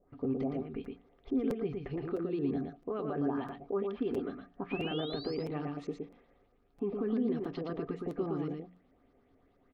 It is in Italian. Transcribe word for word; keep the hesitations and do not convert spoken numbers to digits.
Con i tempi, gliel'ho detto, in collina, o a ballare, o al cinema, a fare la lotta coi ragazzi. In collina facevate queste cose?